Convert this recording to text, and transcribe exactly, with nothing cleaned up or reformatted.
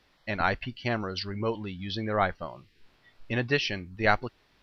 and I P cameras remotely using their iPhone. In addition, the application